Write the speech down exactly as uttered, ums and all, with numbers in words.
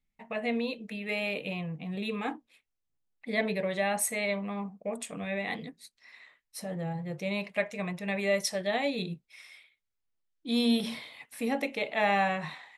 después de mí vive en, en Lima. Ella migró ya hace unos ocho o nueve años. O sea, ya, ya tiene prácticamente una vida hecha allá y, y fíjate que ah,